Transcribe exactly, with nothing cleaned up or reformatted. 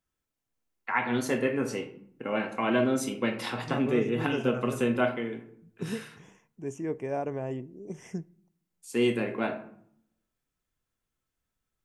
Ah, con un setenta sí. Pero bueno, estamos hablando de un cincuenta, Con un bastante cincuenta alto solamente. porcentaje. Decido quedarme ahí. Sí, tal cual.